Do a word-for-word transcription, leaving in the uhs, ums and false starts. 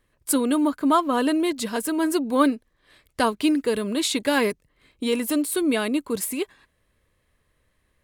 ژونہ مکھہٕ ما والن مےٚ جہازٕ منزٕ بۄن توٕ کنۍ کٔرٕم نہٕ شکایت ییٚلہ زن سُہ میٛانہ کُرسیہ